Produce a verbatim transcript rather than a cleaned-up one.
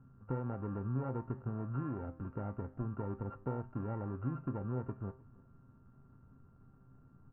tema delle nuove tecnologie applicate appunto ai trasporti e alla logistica, nuove tecnologie